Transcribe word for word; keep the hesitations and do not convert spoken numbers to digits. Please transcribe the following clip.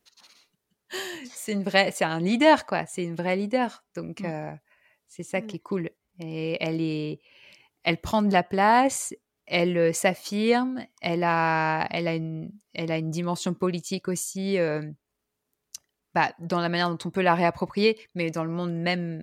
C'est une vraie, c'est un leader, quoi. C'est une vraie leader. Donc, mmh. euh, c'est ça mmh. qui est cool. Et elle est, elle prend de la place, elle euh, s'affirme, elle a, elle a une, elle a une dimension politique aussi, euh, bah, dans la manière dont on peut la réapproprier, mais dans le monde même